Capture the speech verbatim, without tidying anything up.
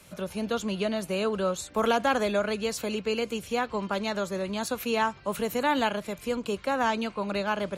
cuatrocientos millones de euros. Por la tarde, los reyes Felipe y Leticia, acompañados de doña Sofía, ofrecerán la recepción que cada año congrega representantes